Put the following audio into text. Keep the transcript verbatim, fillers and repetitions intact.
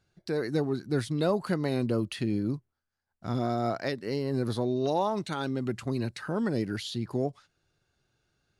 There, there was, there's no Commando two. Uh, and, and there was a long time in between a Terminator sequel.